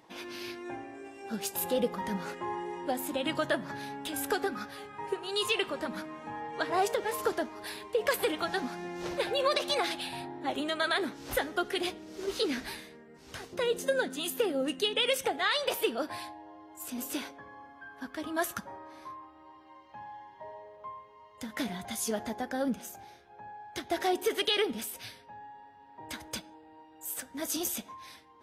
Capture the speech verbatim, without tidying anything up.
押し付けることも忘れることも消すことも踏みにじることも笑い飛ばすことも美化することも何もできない。ありのままの残酷で無比なたった一度の人生を受け入れるしかないんですよ。先生わかりますか？だから私は戦うんです。戦い続けるんです。だってそんな人生